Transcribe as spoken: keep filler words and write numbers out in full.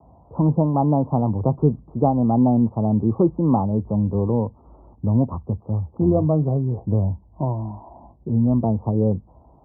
평생 만난 사람보다 그 기간에 만나는 사람들이 훨씬 많을 정도로 너무 바뀌었죠. 일 년 반 사이에? 네. 어. 일 년 반 사이에